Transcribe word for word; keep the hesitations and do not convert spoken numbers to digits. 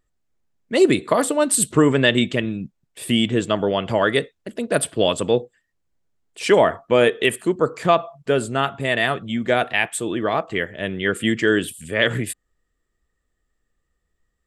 Maybe. Carson Wentz has proven that he can feed his number one target. I think that's plausible. Sure, but if Cooper Kupp does not pan out, you got absolutely robbed here, and your future is very